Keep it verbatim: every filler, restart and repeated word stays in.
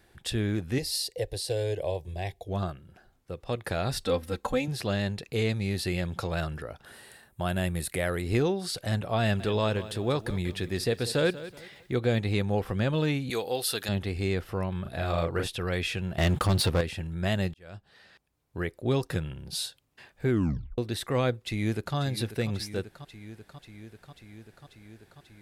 to this episode of Mach one, the podcast of the Queensland Air Museum Caloundra. My name is Gary Hills, and I am delighted to welcome you to this episode. You're going to hear more from Emily. You're also going to hear from our Restoration and Conservation Manager, Rick Wilkins, who will describe to you the kinds of things that